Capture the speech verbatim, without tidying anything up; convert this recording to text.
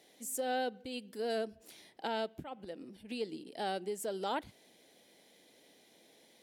It's a big uh, uh, problem, really. Uh, there's a lot